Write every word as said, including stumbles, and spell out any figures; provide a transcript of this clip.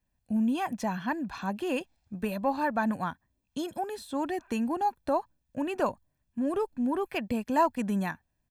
ᱩᱱᱤᱭᱟᱜ ᱡᱟᱦᱟᱱ ᱵᱷᱟᱜᱮ ᱵᱮᱣᱦᱟᱨ ᱵᱟᱹᱱᱩᱜᱼᱟ ᱾ ᱤᱧ ᱩᱱᱤ ᱥᱩᱨ ᱨᱮ ᱛᱮᱸᱜᱚᱱ ᱚᱠᱛᱚ ᱩᱱᱤ ᱫᱚ ᱢᱩᱨᱩᱠ ᱢᱩᱨᱩᱠᱼᱮ ᱰᱷᱮᱠᱞᱟᱣ ᱠᱤᱫᱤᱧᱟ ᱾